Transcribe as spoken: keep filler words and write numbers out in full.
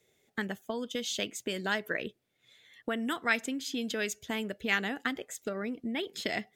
and the Folger Shakespeare Library. When not writing, she enjoys playing the piano and exploring nature.